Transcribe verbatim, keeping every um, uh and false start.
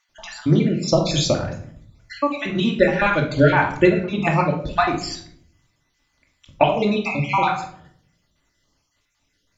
meat and exercise. They don't even need to have a draft. They don't need to have a place. All they need to have